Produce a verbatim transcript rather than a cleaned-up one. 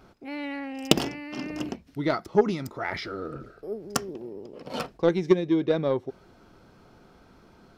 Mm. We got Podium Crasher. Ooh. Clarky's gonna do a demo for